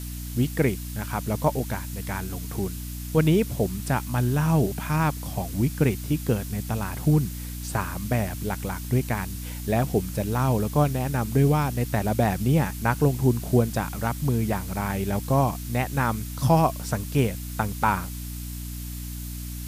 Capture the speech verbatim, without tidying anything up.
วิกฤตนะครับแล้วก็โอกาสในการลงทุนวันนี้ผมจะมาเล่าภาพของวิกฤตที่เกิดในตลาดหุ้นสามแบบหลักๆด้วยกันแล้วผมจะเล่าแล้วก็แนะนำด้วยว่าในแต่ละแบบนี้นักลงทุนควรจะรับมืออย่างไรแล้วก็แนะนำข้อสังเกตต่างๆ